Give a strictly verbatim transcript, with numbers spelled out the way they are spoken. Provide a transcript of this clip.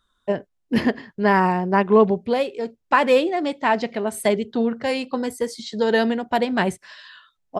na, na Globoplay, eu parei na metade daquela série turca e comecei a assistir dorama e não parei mais.